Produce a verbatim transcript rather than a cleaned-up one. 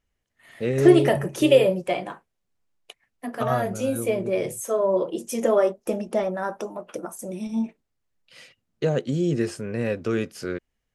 とにかく綺麗ええ、みたいな。だかああ、らなるほど。人生でそう一度は行ってみたいなと思ってますね。いや、いいですね、ドイツ。